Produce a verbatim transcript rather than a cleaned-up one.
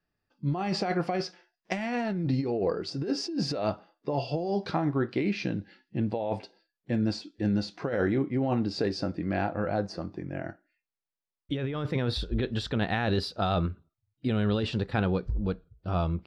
my sacrifice and yours. This is uh, the whole congregation involved in this in this prayer. You you wanted to say something, Matt, or add something there? Yeah, the only thing I was just going to add is, um, you know, in relation to kind of what what um,